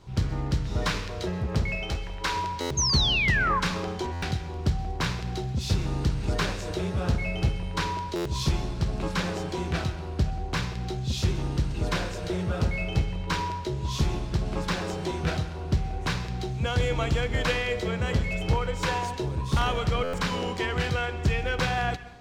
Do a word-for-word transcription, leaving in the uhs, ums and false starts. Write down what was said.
Now in my younger days when I used to sport a sack, I would go to school, carry lunch in a bag.